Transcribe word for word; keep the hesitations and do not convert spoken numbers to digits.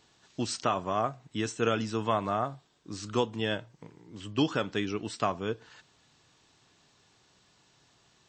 ustawa jest realizowana zgodnie z duchem tejże ustawy.